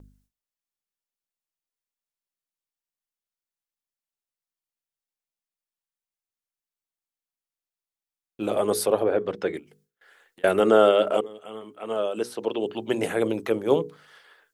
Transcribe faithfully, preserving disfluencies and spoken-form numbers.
لا انا الصراحه بحب ارتجل. يعني انا انا انا انا لسه برضو مطلوب مني حاجه من كام يوم.